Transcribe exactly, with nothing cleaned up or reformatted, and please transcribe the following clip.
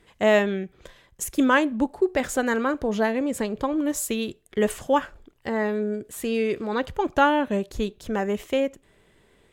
Euh, ce qui m'aide beaucoup personnellement pour gérer mes symptômes, là, c'est le froid. Euh, c'est mon acupuncteur qui, qui m'avait fait